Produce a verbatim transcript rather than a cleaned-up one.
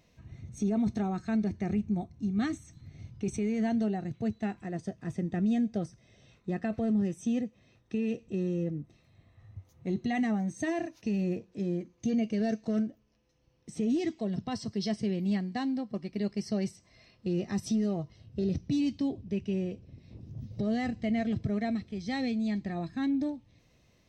sigamos trabajando a este ritmo y más, que se dé dando la respuesta a los asentamientos. Y acá podemos decir que eh, el plan Avanzar, que eh, tiene que ver con seguir con los pasos que ya se venían dando, porque creo que eso es eh, ha sido el espíritu de que poder tener los programas que ya venían trabajando.